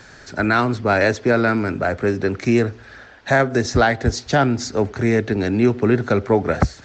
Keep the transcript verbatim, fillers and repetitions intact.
announced by S P L M and by President Kiir have the slightest chance of creating a new political progress.